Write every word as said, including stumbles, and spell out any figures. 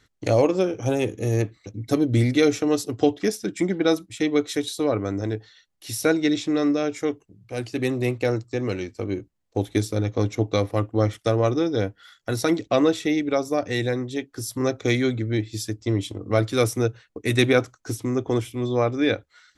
Ya orada hani e, tabii bilgi aşaması podcast da çünkü biraz şey bakış açısı var bende. Hani kişisel gelişimden daha çok belki de benim denk geldiklerim öyleydi. Tabii podcast'la alakalı çok daha farklı başlıklar vardı da hani sanki ana şeyi biraz daha eğlence kısmına kayıyor gibi hissettiğim için. Belki de aslında o edebiyat kısmında konuştuğumuz vardı ya.